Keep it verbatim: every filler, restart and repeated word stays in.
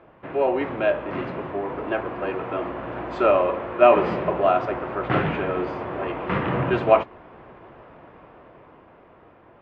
Well, we've met the Heats before, but never played with them. So that was a blast, like the first couple shows, like just watching